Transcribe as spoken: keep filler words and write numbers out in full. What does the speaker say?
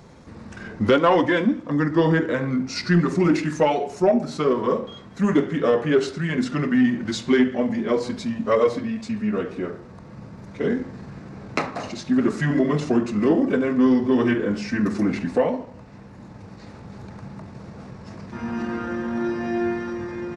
Then now again, I'm going to go ahead and stream the full H D file from the server through the P, uh, P S three, and it's going to be displayed on the L C D, uh, L C D T V right here. Okay, let's just give it a few moments for it to load, and then we'll go ahead and stream the full H D file.